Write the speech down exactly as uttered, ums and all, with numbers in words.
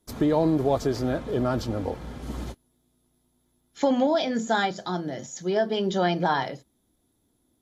It's beyond what is imaginable. For more insight on this, we are being joined live